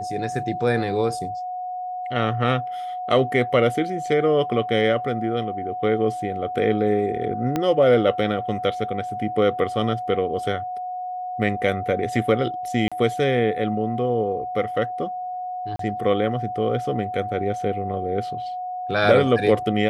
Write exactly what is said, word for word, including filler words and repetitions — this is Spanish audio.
en este tipo de negocios. Ajá. Aunque para ser sincero, lo que he aprendido en los videojuegos y en la tele, no vale la pena juntarse con este tipo de personas, pero, o sea, me encantaría. Si fuera, el- si fuese el mundo perfecto, sin problemas y todo eso, me encantaría ser uno de esos. Claro, Darle la estaría, oportunidad